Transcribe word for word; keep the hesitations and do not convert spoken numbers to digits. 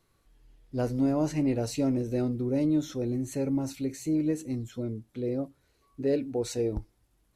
Las nuevas generaciones de hondureños suelen ser más flexibles en su empleo del voseo.